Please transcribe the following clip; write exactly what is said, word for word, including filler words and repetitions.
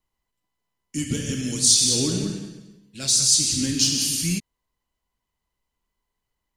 Über Emotionen lassen sich Menschen viel